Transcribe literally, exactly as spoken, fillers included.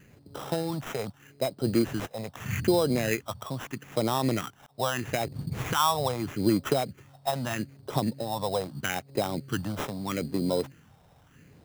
cone shape that produces an extraordinary acoustic phenomenon, where in fact sound waves reach up and then come all the way back down, producing one of the most